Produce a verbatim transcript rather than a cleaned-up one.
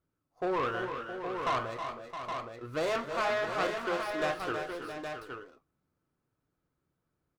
Horror, horror comic, comic, comic, Vampire Huntress Neteru.